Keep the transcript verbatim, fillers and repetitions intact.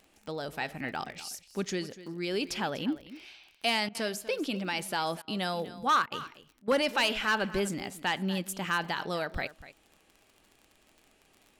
below five hundred dollars, which was really telling. And so I was thinking to myself, you know, why? What if I have a business that needs to have that lower price?